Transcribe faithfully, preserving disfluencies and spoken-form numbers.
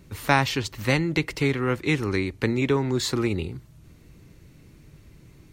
the fascist then-dictator of Italy, Benito Mussolini.